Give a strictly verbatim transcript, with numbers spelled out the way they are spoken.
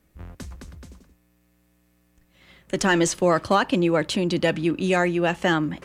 The time is four o'clock and you are tuned to W E R U F M,